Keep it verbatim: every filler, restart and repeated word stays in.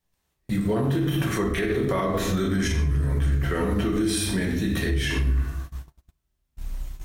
He wanted to forget about the vision and return to his meditation.